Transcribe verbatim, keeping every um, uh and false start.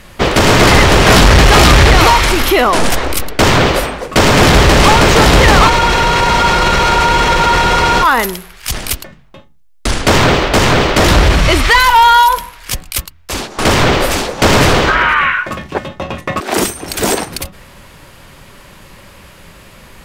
Multi-kill! Ultra-kill! On! Is that all?